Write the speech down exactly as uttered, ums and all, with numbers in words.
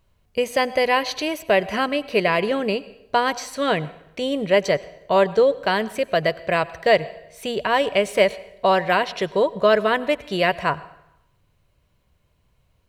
इस अंतर्राष्ट्रीय स्पर्धा में खिलाड़ियों ने पाँच स्वर्ण, तीन रजत और दो कांस्य पदक प्राप्त कर सी आई एस एफ़ और राष्ट्र को गौरवान्वित किया था।